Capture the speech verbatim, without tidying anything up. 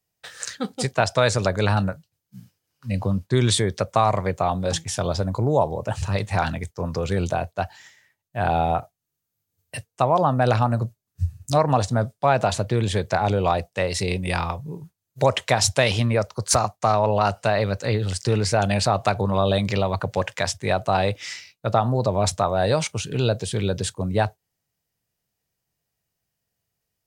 Sitten taas toisaalta kyllähän niin kuin tylsyyttä tarvitaan myöskin sellaisen niin kuin luovuuteen, tai itse ainakin tuntuu siltä, että, ää, että tavallaan meillähän on niin kuin, normaalisti me paetaan sitä tylsyyttä älylaitteisiin ja podcasteihin jotkut saattaa olla, että eivät, ei olisi tylsää, niin saattaa kuunnella lenkillä vaikka podcastia tai jotain muuta vastaavaa. Ja joskus yllätys, yllätys, kun jät